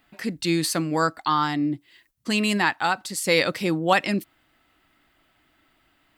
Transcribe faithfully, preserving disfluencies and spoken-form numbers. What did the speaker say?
could do some work on cleaning that up to say, okay, what in